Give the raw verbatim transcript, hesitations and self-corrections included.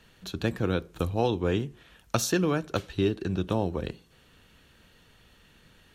To decorate the hallway, a silhouette appeared in the doorway.